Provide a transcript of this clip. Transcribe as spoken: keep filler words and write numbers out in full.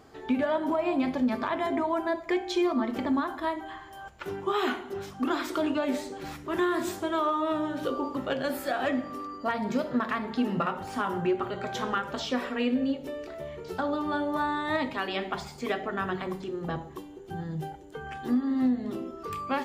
Di dalam buayanya ternyata ada donat kecil. Mari kita makan. Wah, berat sekali guys. Panas, panas. Aku kepanasan. Lanjut makan kimbab sambil pakai kacamata Syahrini. Alalala, kalian pasti tidak pernah makan kimbab. Hmm. Hmm.